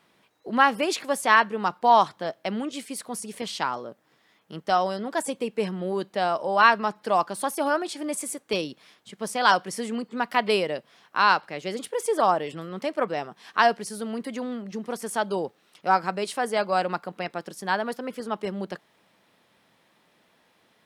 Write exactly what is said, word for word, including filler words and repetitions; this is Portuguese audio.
Uma vez que você abre uma porta, é muito difícil conseguir fechá-la. Então, eu nunca aceitei permuta ou ah, uma troca, só se eu realmente necessitei. Tipo, sei lá, eu preciso muito de uma cadeira. Ah, porque às vezes a gente precisa horas, não, não tem problema. Ah, eu preciso muito de um, de um processador. Eu acabei de fazer agora uma campanha patrocinada, mas também fiz uma permuta